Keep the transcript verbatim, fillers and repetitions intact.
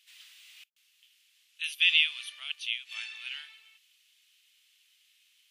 This video was brought to you by the letter